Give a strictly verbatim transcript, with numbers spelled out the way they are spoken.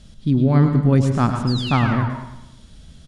He warmed the boy's thoughts with his father.